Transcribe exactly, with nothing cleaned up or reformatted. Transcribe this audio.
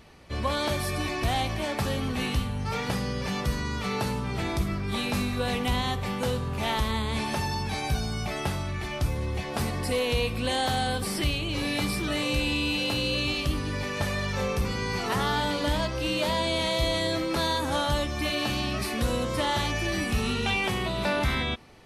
Was to pack up and leave. You are not the kind to take love seriously. How lucky I am, my heart takes no time to leave.